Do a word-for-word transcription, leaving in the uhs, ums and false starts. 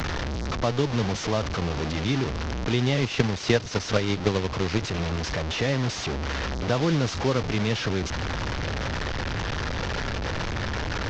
К подобному сладкому водевилю, пленяющему сердце своей головокружительной нескончаемостью, довольно скоро примешивается